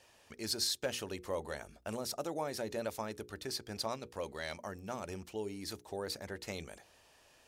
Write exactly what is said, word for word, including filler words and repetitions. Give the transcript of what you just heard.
is a specialty program. Unless otherwise identified, the participants on the program are not employees of Corus Entertainment.